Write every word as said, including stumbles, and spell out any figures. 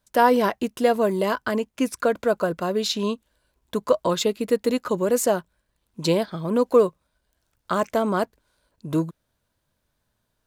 त्या ह्या इतल्या व्हडल्या आनी किचकट प्रकल्पाविशीं तुका अशें कितें तरी खबर आसा जें हांव नकळो. आतां मात दुग